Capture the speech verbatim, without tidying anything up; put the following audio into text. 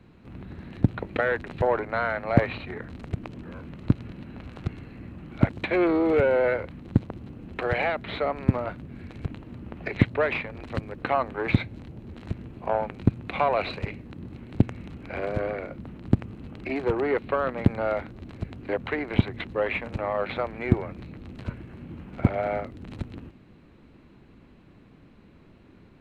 compared to forty-nine last year. Uh, two, uh, perhaps some uh, expression from the Congress on policy, uh, either reaffirming uh, their previous expression or some new one. Uh,